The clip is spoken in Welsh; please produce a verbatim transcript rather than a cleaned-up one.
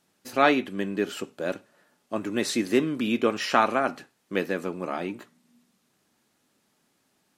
Rhaid mynd i'r swper, ond wnes i ddim byd ond siarad, meddai fy ngwraig.